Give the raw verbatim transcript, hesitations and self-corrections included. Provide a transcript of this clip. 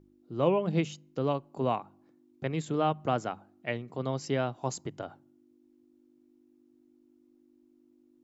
Lorong H Telok Kurau, Peninsula Plaza, and Concordia Hospital.